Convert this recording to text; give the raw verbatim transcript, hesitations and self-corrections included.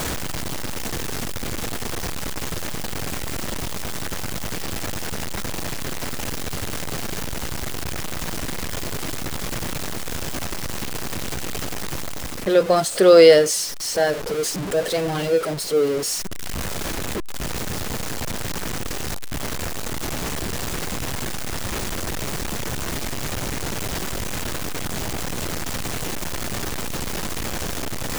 Que lo construyes, exacto, es un patrimonio que construyes.